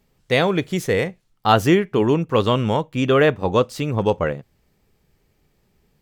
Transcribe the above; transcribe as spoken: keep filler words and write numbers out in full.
তেওঁ লিখিছে, আজিৰ তৰুণ প্ৰজন্ম কিদৰে ভগৎ সিং হ'ব পাৰে?